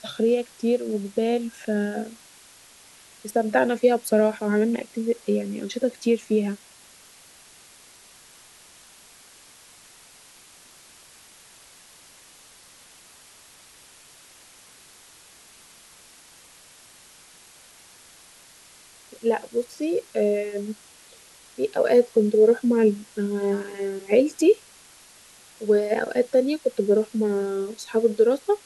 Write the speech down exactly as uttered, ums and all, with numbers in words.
صخرية كتير وجبال فاستمتعنا فيها بصراحة وعملنا activi يعني أنشطة كتير فيها. لأ بُصّي آمم في أوقات كنت باروح مع ال مع عيلتي، وأوقات تانية كنت باروح مع أصحاب الدراسة.